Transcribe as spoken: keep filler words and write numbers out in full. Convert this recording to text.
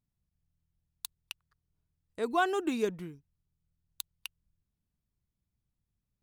Egua no do yɛ dur.